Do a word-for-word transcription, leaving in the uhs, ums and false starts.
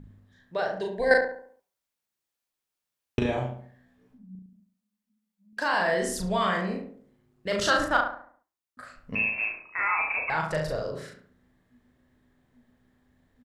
But the word, yeah, cause one, them shut it up after twelve.